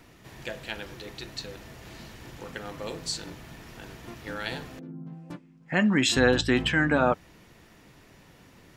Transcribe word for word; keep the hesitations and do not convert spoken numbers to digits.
got kind of addicted to working on boats, and, and here I am. Henry says they turned out